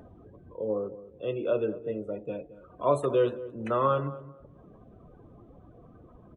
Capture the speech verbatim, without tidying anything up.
or any other things like that. Also, there's non